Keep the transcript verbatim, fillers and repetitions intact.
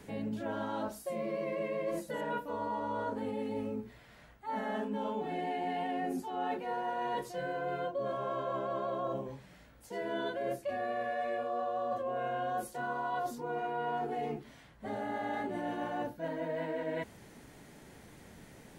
In drops cease their falling, and the winds forget to blow, till this gay old world stops whirling, N F A.